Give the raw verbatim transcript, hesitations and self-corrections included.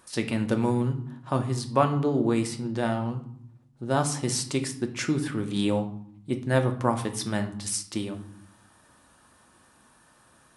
Stick in the moon, how his bundle weighs him down. Thus his sticks the truth reveal, it never profits men to steal.